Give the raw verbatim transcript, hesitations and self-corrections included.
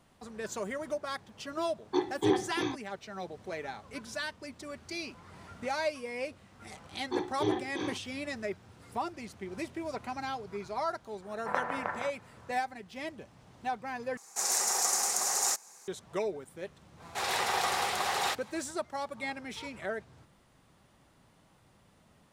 So here we go back to Chernobyl. That's exactly how Chernobyl played out. Exactly to a T. The I E A and the propaganda machine, and they fund these people. These people that are coming out with these articles, whatever, they're being paid. They have an agenda. Now, granted, they're just go with it. But this is a propaganda machine, Eric.